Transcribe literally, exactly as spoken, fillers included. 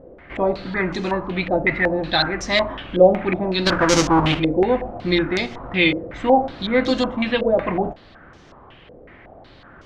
Choice पे eligible है तो भी काफ़ी अच्छे टारगेट्स हैं लॉन्ग पोजीशन के अंदर कवर होते देखने को मिलते थे। सो ये तो जो चीज़ है वो यहाँ पर हो